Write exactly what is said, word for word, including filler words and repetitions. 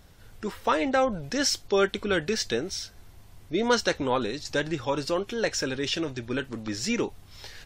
To find out this particular distance, we must acknowledge that the horizontal acceleration of the bullet would be zero.